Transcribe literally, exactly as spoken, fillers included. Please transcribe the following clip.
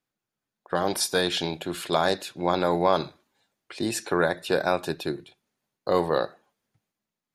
Ground station to flight one oh one, please correct your altitude. Over.